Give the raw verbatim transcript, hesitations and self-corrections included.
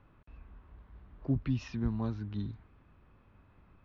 Купи себе мозги.